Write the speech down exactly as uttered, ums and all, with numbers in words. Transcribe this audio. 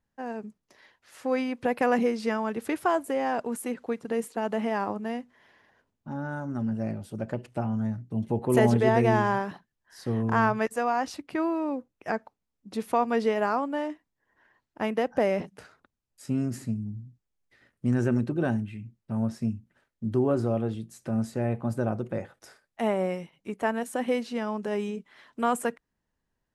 Fui para aquela região ali, fui fazer a- o circuito da Estrada Real, né? Ah, não, mas é, eu sou da capital, né? Tô um pouco Você é de longe daí. B H. Ah, Sou. mas eu acho que o, a- de forma geral, né? Ainda é perto. Sim, sim. Minas é muito grande. Então, assim, duas horas de distância é considerado perto. É, e tá nessa região daí. Nossa,